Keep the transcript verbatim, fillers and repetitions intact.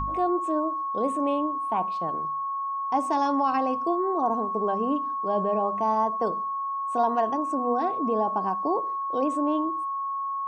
Welcome to listening section. Assalamualaikum warahmatullahi wabarakatuh. Selamat datang semua di lapak aku listening